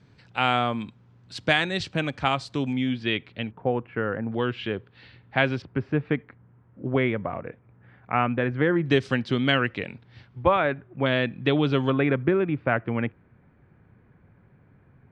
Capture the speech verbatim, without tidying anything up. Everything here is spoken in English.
Um, Spanish Pentecostal music and culture and worship has a specific way about it um, that is very different to American. But when there was a relatability factor when it